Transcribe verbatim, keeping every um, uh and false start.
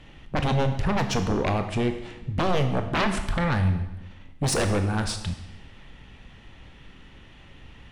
but an intelligible object being above time is everlasting.